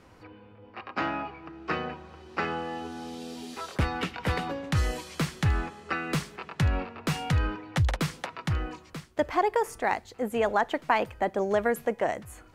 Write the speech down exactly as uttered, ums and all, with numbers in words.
The Pedego Stretch is the electric bike that delivers the goods.